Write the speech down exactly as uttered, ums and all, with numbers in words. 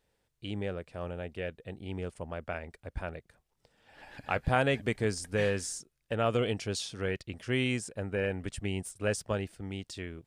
email account and I get an email from my bank, I panic. I panic because there's another interest rate increase, and then which means less money for me to